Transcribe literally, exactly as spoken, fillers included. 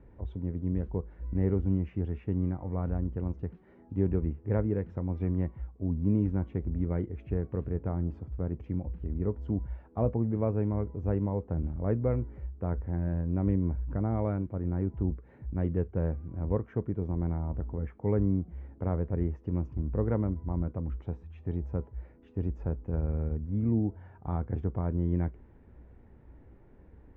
osobně vidím jako nejrozumnější řešení na ovládání těch diodových gravírek. Samozřejmě u jiných značek bývají ještě proprietární softwary přímo od těch výrobců, ale pokud by vás zajímal, zajímal ten Lightburn, tak na mém kanále tady na YouTube najdete workshopy, to znamená takové školení právě tady s tímhle s tím programem. Máme tam už přes čtyřicet, čtyřicet dílů a každopádně jinak